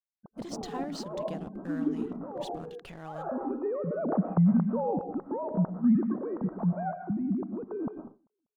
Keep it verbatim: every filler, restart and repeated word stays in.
"It is tiresome to get up early," responded Carolyn.